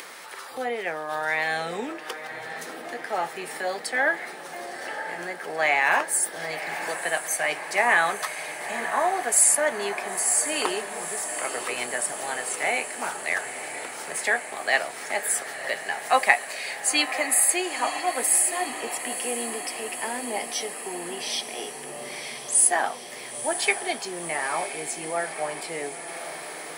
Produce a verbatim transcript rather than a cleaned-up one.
put it around the coffee filter and the glass. And then you can flip it upside down. And all of a sudden you can see, well, this rubber band doesn't want to stay. Come on there, mister. Well, that'll, that's good enough. Okay, so you can see how all of a sudden it's beginning to take on that Chihuly shape. So, what you're going to do now is you are going to